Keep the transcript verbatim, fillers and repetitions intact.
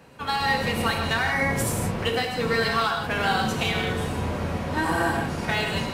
I don't know if it's like nerves, but it's actually really hot in front of all those cameras. Crazy.